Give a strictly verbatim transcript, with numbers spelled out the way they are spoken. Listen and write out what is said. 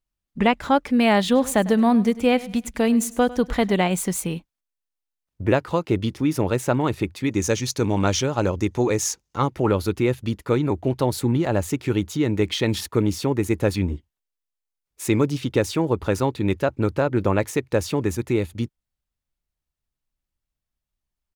BlackRock met à jour sa demande d'E T F Bitcoin Spot auprès de la S E C. BlackRock et Bitwiz ont récemment effectué des ajustements majeurs à leurs dépôts S un pour leurs E T F Bitcoin au comptant soumis à la Securities and Exchange Commission des États-Unis. Ces modifications représentent une étape notable dans l'acceptation des E T F Bitcoin.